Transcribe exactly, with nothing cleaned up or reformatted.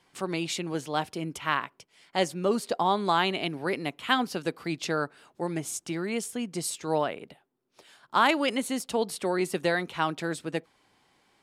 information was left intact, as most online and written accounts of the creature were mysteriously destroyed. Eyewitnesses told stories of their encounters with a